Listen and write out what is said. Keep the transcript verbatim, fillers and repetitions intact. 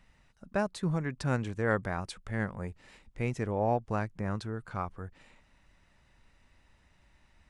About two hundred tons or thereabouts, apparently, painted all black down to her copper.